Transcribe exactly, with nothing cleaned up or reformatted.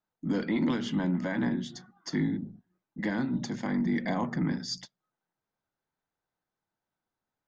The Englishmen vanished to Gun to find the alchemist.